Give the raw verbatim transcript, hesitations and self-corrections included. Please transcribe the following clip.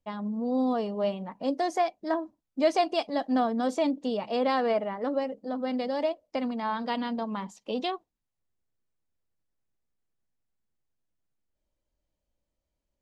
Era muy buena. Entonces, los, yo sentía, lo- no, no sentía, era verdad. Los, ver- los vendedores terminaban ganando más que yo.